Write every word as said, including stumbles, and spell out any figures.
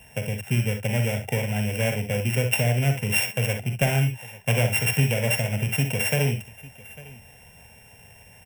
tehát küldött a magyar kormány az Európai Bizottságnak, és ezek után, legalábbis a Szilvár vasárnapi cikke szerint